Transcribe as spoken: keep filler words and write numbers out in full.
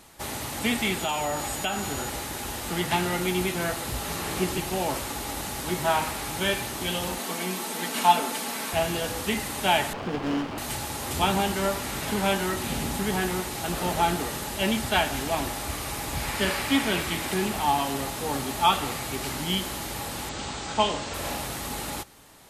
This is our standard three hundred millimeter P C board. We have red, yellow, green, three colors. And uh, this size could be one hundred, two hundred, three hundred, and four hundred. Any size you want. The difference between our board with others is we coat